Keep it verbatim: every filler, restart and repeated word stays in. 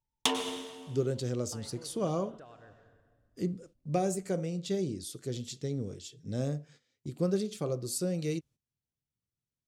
durante a relação sexual. E basicamente é isso que a gente tem hoje, né? E quando a gente fala do sangue, aí